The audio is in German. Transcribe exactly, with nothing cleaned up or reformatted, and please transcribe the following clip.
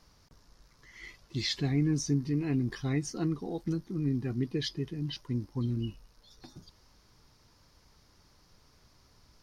Die Steine sind in einem Kreis angeordnet und in der Mitte steht ein Springbrunnen.